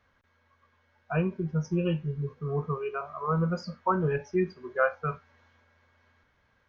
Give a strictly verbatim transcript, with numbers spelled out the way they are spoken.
Eigentlich interessiere ich mich nicht für Motorräder, aber meine beste Freundin erzählt so begeistert.